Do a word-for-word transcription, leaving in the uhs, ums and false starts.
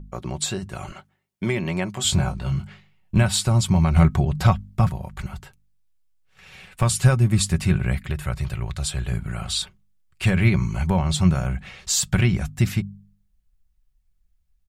mot sidan, mynningen på snedden, nästan som om man höll på att tappa vapnet. Fast Teddy visste tillräckligt för att inte låta sig luras. Kerim var en sån där spretig fick.